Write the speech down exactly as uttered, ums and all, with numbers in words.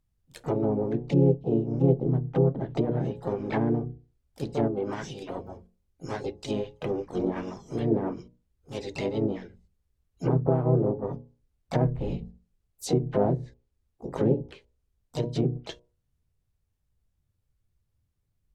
Kamuno gitye ki ngec matut atika i kom dano ki jami ma ilubo ma gitye tung kunyanga me nam Mediterranean ma gwoko lobo Turkey, Cyprus, Greek, Egypt.